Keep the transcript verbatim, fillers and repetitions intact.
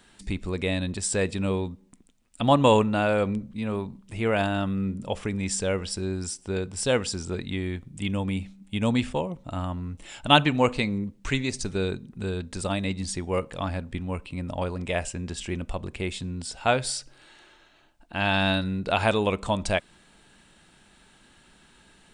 people again and just said, you know, I'm on my own now. I'm, you know, here I am offering these services, the the services that you you know me you know me for. Um, and I'd been working previous to the the design agency work. I had been working in the oil and gas industry in a publications house, and I had a lot of contact.